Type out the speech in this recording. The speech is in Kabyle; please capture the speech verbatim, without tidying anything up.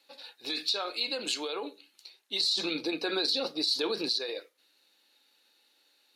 D netta i d amezwaru i yeslemden tamaziɣt di tesdawit n Zzayer.